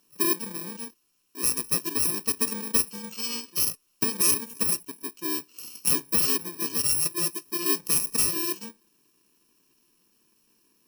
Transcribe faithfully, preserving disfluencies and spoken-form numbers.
todo mundo está virando para todo mundo atingir o mesmo foco, porque a ideia do liderado é eu dar para ele